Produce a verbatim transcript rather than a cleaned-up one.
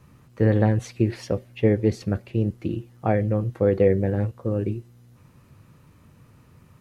The landscapes of Jervis McEntee are known for their melancholy.